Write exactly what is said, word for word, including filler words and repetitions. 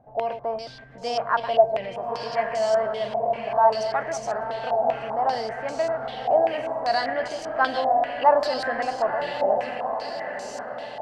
Corte de Apelaciones, así que ya han quedado debidamente convocadas las partes para este próximo primero de diciembre, en donde se estarán notificando la resolución de la Corte.